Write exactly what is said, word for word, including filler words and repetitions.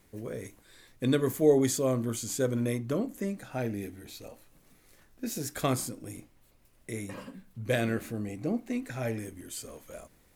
away. And number four, we saw in verses seven and eight, don't think highly of yourself. This is constantly a banner for me. Don't think highly of yourself, Al.